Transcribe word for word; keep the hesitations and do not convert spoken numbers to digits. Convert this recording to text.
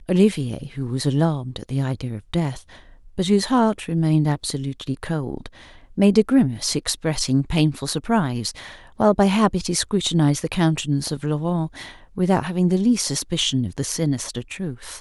Olivier, who was alarmed at the idea of death, but whose heart remained absolutely cold, made a grimace expressing painful surprise, while by habit he scrutinized the countenance of Laurent without having the least suspicion of the sinister truth.